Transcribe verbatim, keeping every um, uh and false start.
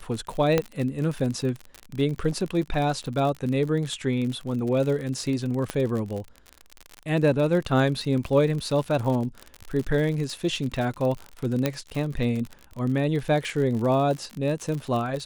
was quiet and inoffensive, being principally passed about the neighboring streams when the weather and season were favorable, and at other times he employed himself at home, preparing his fishing tackle for the next campaign, or manufacturing rods, nets, and flies,